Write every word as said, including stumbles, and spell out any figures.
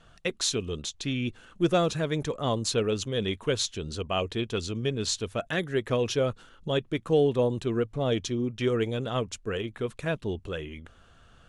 excellent tea without having to answer as many questions about it as a Minister for Agriculture might be called on to reply to during an outbreak of cattle plague.